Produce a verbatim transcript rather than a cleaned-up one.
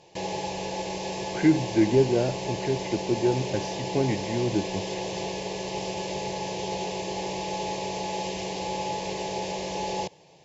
Club de Gaza complète le podium à six points du duo de poursuite.